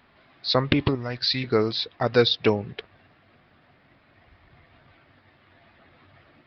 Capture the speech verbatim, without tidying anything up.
Some people like seagulls, others don't.